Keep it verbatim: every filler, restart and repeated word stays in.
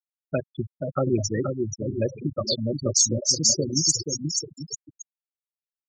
Par les aides, l'acquis par son adversaire socialiste.